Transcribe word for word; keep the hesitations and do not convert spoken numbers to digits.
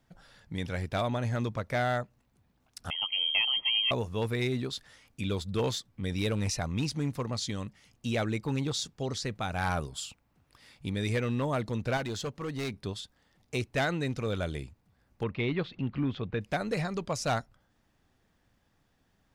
Mientras estaba manejando para acá, dos de ellos, y los dos me dieron esa misma información y hablé con ellos por separados. Y me dijeron, no, al contrario, esos proyectos están dentro de la ley. Porque ellos incluso te están dejando pasar